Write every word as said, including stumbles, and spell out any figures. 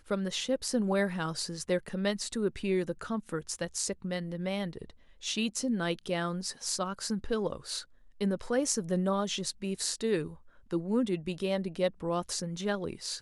From the ships and warehouses there commenced to appear the comforts that sick men demanded, sheets and nightgowns, socks and pillows. In the place of the nauseous beef stew, the wounded began to get broths and jellies.